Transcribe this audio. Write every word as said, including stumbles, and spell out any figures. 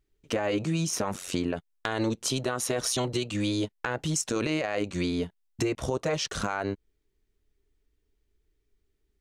K aiguille sans fil, un outil d'insertion d'aiguille, un pistolet à aiguille, des protège-crânes.